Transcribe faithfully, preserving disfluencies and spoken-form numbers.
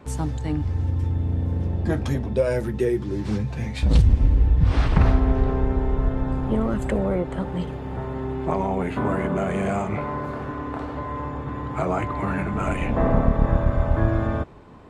Something. Good people die every day believing in things. You don't have to worry about me. I'll always worry about you, Alan. I like worrying about you.